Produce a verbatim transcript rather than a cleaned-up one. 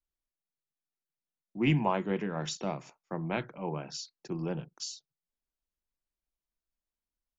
We migrated our stuff from macOS to Linux.